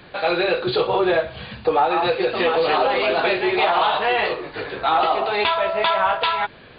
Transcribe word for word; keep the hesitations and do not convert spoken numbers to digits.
कुछ हो जाए तुम्हारे जैसे अच्छे हाथ है, तो एक पैसे के हाथ है।